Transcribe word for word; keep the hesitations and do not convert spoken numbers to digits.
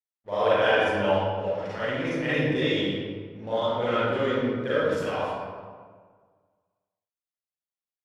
Well, that is not what my training is, and indeed, my, when I'm doing therapy stuff,